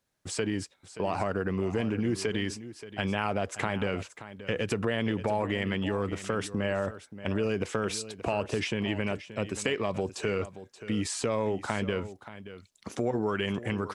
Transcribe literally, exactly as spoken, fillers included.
cities, it's a lot harder to move into new cities. And now that's kind of, it's a brand new ball game, and you're the first mayor and really the first politician, even at, at the state level, to be so kind of forward in, in recruiting